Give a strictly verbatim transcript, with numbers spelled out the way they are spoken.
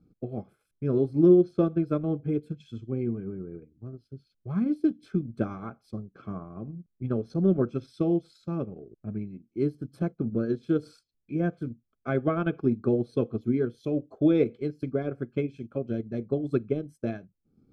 Oh, you know, those little sun things I don't pay attention to. Just wait, wait, wait, wait, wait. What is this? Why is it two dots on com? You know, some of them are just so subtle. I mean, it's detectable, but it's just, you have to ironically go so, because we are so quick, instant gratification culture that goes against that